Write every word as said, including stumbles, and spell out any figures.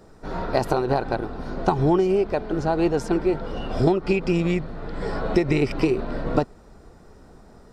इस तरह के व्यवहार कर रहे हो। तो हुण ये कैप्टन साहब ये दस्सण कि हुण की टीवी ते देख के